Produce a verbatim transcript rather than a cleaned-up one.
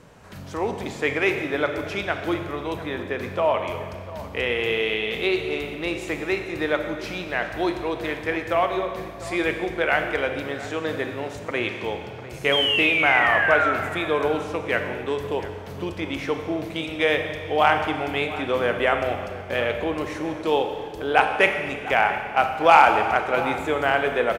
Sono tutti i segreti della cucina con i prodotti del territorio e, e, e nei segreti della cucina con i prodotti del territorio si recupera anche la dimensione del non spreco, che è un tema, quasi un filo rosso che ha condotto tutti gli show cooking o anche i momenti dove abbiamo eh, conosciuto la tecnica attuale ma tradizionale della